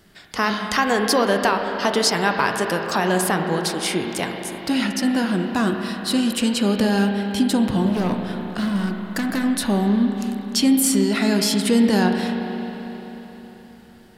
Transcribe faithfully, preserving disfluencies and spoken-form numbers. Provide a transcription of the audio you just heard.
他他能做得到，他就想要把这个快乐散播出去，这样子。对啊，真的很棒。所以全球的听众朋友，啊、呃，刚刚从千慈还有席娟的